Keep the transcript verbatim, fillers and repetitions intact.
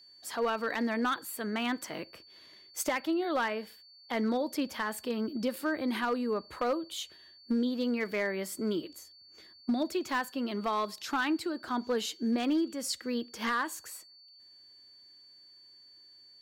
however, and they're not semantic. Stacking your life and multitasking differ in how you approach meeting your various needs. Multitasking involves trying to accomplish many discrete tasks